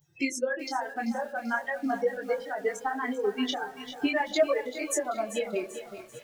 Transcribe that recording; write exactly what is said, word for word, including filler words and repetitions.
छत्तीसगड, झारखंड, कर्नाटक, मध्य प्रदेश, राजस्थान आणि ओडिशा ही राज्य बैठकीत सहभागी आहेत.